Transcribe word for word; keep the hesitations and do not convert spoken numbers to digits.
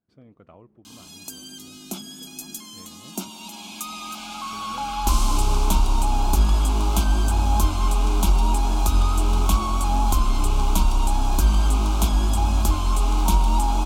그러니까 나올 부분은 아닌 것 같고요.